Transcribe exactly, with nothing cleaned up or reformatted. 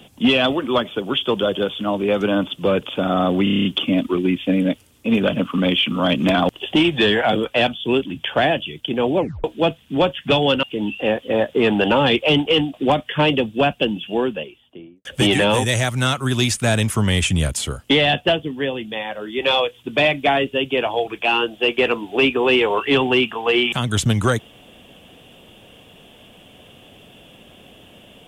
Yeah, we're, like I said, we're still digesting all the evidence, but uh, we can't release any, any of that information right now. Steve, they're uh, absolutely tragic. You know, what what what's going on in, uh, in the night, and, and what kind of weapons were they, Steve? They, you know? They have not released that information yet, sir. Yeah, it doesn't really matter. You know, it's the bad guys, they get a hold of guns. They get them legally or illegally. Congressman Greg